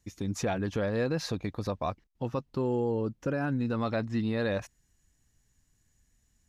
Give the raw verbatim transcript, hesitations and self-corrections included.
esistenziale, cioè adesso che cosa faccio? Ho fatto tre anni da magazziniere